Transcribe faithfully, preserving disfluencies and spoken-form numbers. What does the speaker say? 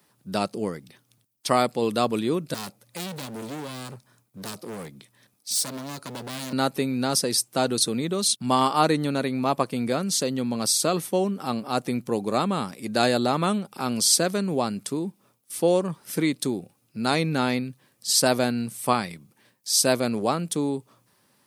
dot org. w w w dot a w r dot org. Sa mga kababayan nating nasa Estados Unidos, maaari nyo na ring mapakinggan sa inyong mga cellphone ang ating programa. Idaya lamang ang seven one two, four three two, nine nine seven five. seven one two,